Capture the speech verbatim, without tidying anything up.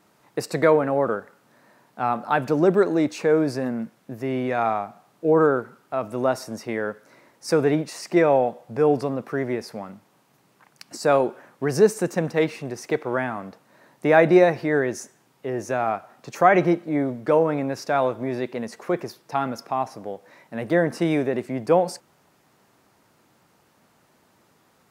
is to go in order. Um, I've deliberately chosen the uh, order of the lessons here so that each skill builds on the previous one. So resist the temptation to skip around. The idea here is, is uh, to try to get you going in this style of music in as quick as time as possible. And I guarantee you that if you don't